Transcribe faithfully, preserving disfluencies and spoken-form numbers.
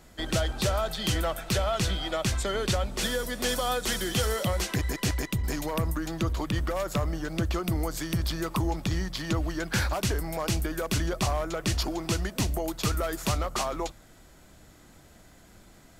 Like Georgina, Georgina, surgeon play with me balls with the year and me want bring you to the Gaza me and make you know Z J Chrome T J Wayne. And them man they a play all of the tune when me do bout your life and I call up